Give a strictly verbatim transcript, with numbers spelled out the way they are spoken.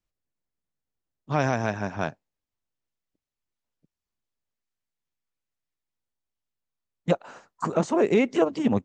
はいはいはいはいはい。いや、くあそれ エーティーアールティー も